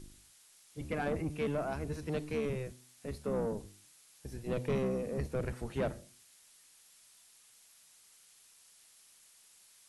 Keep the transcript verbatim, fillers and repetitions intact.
Y que la, y que la gente se tiene que esto se tiene que esto refugiar.